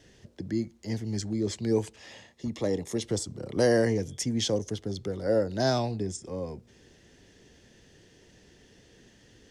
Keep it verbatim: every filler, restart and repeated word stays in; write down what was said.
The big infamous Will Smith, he played in Fresh Prince of Bel-Air. He has a T V show, The Fresh Prince of Bel-Air. Now, there's uh,